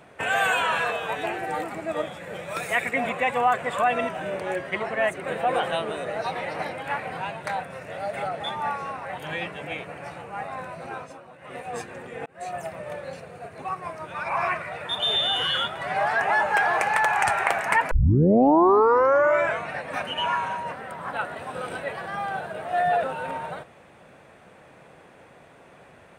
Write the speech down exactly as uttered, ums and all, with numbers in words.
একটা টিম জিতে আছে, আজকে সবাই মিলে খেলি করে আছে।